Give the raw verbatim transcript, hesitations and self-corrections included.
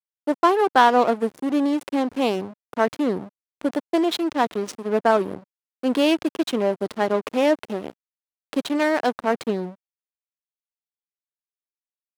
The final battle of the Sudanese campaign, Khartoum, put the finishing touches to the rebellion and gave to Kitchener the title K of K, Kitchener of Khartoum.